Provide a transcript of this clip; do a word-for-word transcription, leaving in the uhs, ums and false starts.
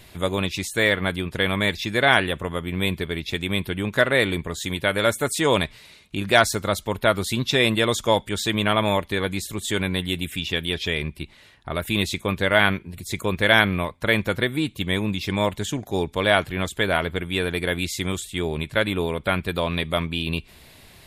Il vagone cisterna di un treno merci deraglia, probabilmente per il cedimento di un carrello in prossimità della stazione. Il gas trasportato si incendia, lo scoppio semina la morte e la distruzione negli edifici adiacenti. Alla fine si conteranno, si conteranno trentatré vittime, undici morte sul colpo, le altre in ospedale per via delle gravissime ustioni, tra di loro tante donne e bambini.